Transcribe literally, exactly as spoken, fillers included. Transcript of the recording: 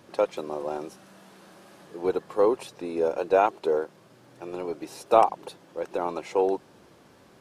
touching the lens, it would approach the uh, adapter, and then it would be stopped right there on the shoulder,